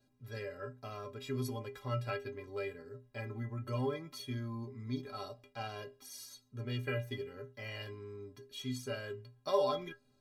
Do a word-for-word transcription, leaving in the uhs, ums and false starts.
there, uh, but she was the one that contacted me later, and we were going to meet up at the Mayfair Theatre, and she said, oh, I'm going to